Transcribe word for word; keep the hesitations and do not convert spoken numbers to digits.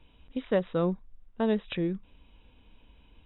He says so. That is true.